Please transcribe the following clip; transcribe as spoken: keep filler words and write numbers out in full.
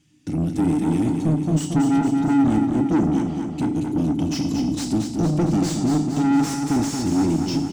Tra materie composto di elettroni e protoni, che per quanto ci consta obbediscono alle stesse leggi